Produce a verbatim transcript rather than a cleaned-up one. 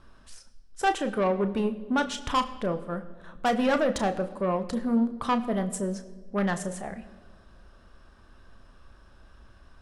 Such a girl would be much talked over by the other type of girl to whom confidences were necessary.